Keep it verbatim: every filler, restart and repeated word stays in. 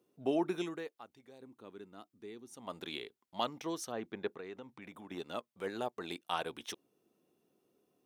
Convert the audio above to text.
ബോർഡുകളുടെ അധികാരം കവരുന്ന ദേവസ്വം മന്ത്രിയെ മൺട്രോ സാഹിബിന്റെ പ്രേതം പിടികൂടിയെന്ന് വെള്ളാപ്പള്ളി ആരോപിച്ചു.